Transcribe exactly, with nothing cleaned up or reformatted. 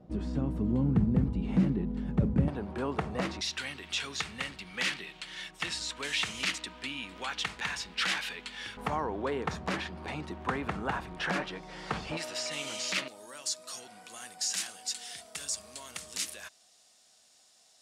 Herself alone and empty-handed, abandoned building that she's stranded, chosen and demanded. This is where she needs to be, watching passing traffic. Far away expression painted, brave and laughing, tragic. He's the same and somewhere else in cold and blinding silence. Doesn't wanna leave the